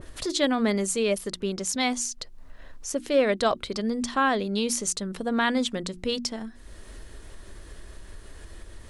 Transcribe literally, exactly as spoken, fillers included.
After General Menezes had been dismissed, Sophia adopted an entirely new system for the management of Peter.